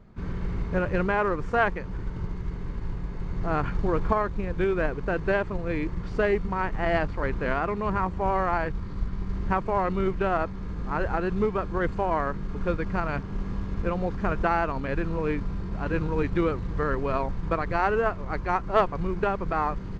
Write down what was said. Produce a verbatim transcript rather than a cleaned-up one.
in a, in a matter of a second, uh, where a car can't do that. But that definitely saved my ass right there. I don't know how far I how far I moved up. I, I didn't move up very far because it kind of it almost kind of died on me. I didn't really I didn't really do it very well, but I got it up. I got up. I moved up about